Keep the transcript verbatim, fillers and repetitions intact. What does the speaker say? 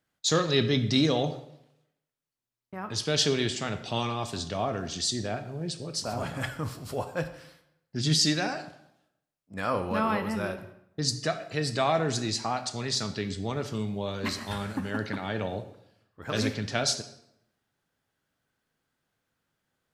certainly a big deal. Yeah. Especially when he was trying to pawn off his daughter. Did you see that noise? What's that? What? Did you see that? No. What, no, what was that? His his daughters are these hot twenty-somethings, one of whom was on American Idol really? as a contestant.